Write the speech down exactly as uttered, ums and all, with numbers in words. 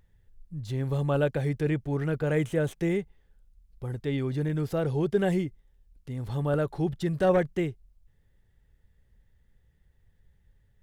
जेव्हा मला काहीतरी पूर्ण करायचे असते, पण ते योजनेनुसार होत नाही, तेव्हा मला खूप चिंता वाटते.